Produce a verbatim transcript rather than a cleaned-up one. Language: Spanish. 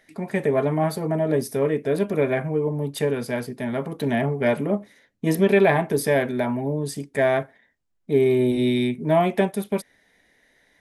como que te guarda más o menos la historia y todo eso, pero era un juego muy chévere, o sea, si tienes la oportunidad de jugarlo, y es muy relajante, o sea, la música, eh, no hay tantos personajes